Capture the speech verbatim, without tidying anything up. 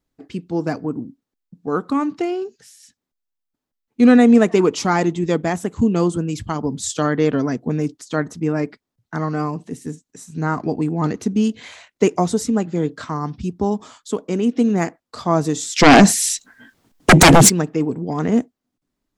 people that would work on things. You know what I mean? Like they would try to do their best. Like who knows when these problems started or like when they started to be like, I don't know, this is this is not what we want it to be. They also seem like very calm people. So anything that causes stress, it doesn't seem like they would want it.